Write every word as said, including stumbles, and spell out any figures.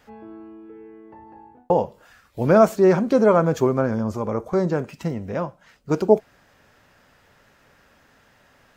오메가삼에 함께 들어가면 좋을 만한 영양소가 바로 코엔자임 큐 텐인데요. 이것도 꼭